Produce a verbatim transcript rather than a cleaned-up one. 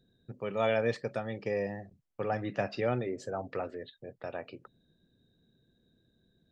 Pues lo agradezco también que por la invitación y será un placer estar aquí.